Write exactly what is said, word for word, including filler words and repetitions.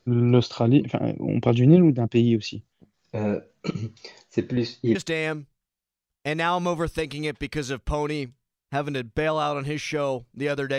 L'Australie, enfin, on parle d'une île ou d'un pays aussi? Euh, c'est plus île. Just damn. And now I'm overthinking it because of Pony having to bail out on his show the other day.